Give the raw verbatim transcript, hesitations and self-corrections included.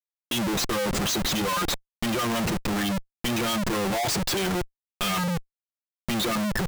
Eagles throw for six yards. Queen John run for three. Queen John for a loss of two. Um, Queen John